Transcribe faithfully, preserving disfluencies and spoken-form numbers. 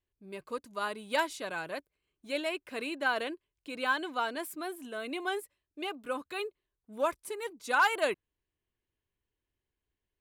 مےٚ كھوٚت واریاہ شرارت ییٚلہ أکۍ خریدارن كریانہٕ وانس منٛز لٲنہ منٛز مےٚ برٛونٛہہ کنہ وۄٹھ ژھٕنتھ جاے رٔٹ۔